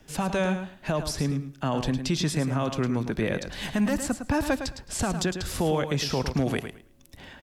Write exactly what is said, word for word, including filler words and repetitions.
Father helps him out and teaches him how to remove the beard. And that's a perfect subject for a short movie.